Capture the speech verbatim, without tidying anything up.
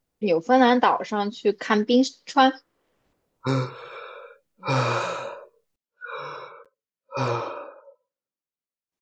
纽芬兰岛上去看冰川。啊啊！